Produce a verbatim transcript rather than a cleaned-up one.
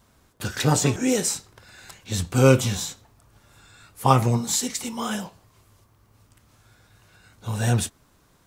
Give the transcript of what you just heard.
The classic race is Burgess, five hundred sixty mile. Now them's